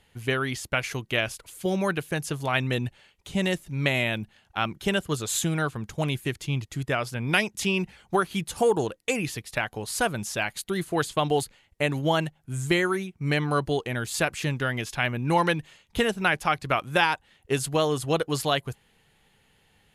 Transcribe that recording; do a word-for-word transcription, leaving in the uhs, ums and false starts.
very special guest, former defensive lineman Kenneth Mann. Um, Kenneth was a Sooner from twenty fifteen to two thousand nineteen, where he totaled eighty-six tackles, seven sacks, three forced fumbles, and one very memorable interception during his time in Norman. Kenneth and I talked about that, as well as what it was like with